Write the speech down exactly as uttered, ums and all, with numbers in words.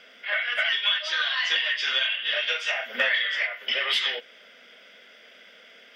Too much of that. Too much of that. Yeah. That does happen. That does happen. That was cool.